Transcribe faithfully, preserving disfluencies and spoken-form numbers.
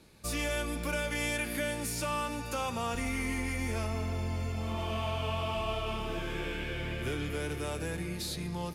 Siempre Virgen Santa María, del verdaderísimo